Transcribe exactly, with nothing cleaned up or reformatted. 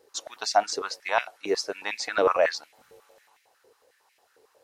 Nascut a Sant Sebastià i és d'ascendència navarresa.